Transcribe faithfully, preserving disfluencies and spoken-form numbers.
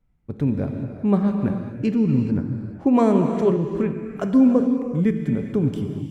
ꯃꯇꯨꯡꯗ ꯃꯍꯥꯛꯅ ꯏꯔꯨ ꯂꯨꯗꯨꯅ ꯍꯨꯃꯥꯡ ꯆꯣꯠꯂꯕ ꯐꯨꯔꯤꯠ ꯑꯗꯨꯃꯛ ꯂꯤꯠꯇꯨꯅ ꯇꯨꯝꯈꯤ꯫